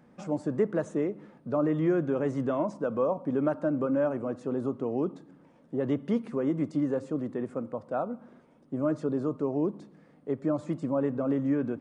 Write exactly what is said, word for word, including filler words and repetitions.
vont se déplacer dans les lieux de résidence d'abord, puis le matin de bonne heure, ils vont être sur les autoroutes. Il y a des pics, vous voyez, d'utilisation du téléphone portable. Ils vont être sur des autoroutes, et puis ensuite, ils vont aller dans les lieux de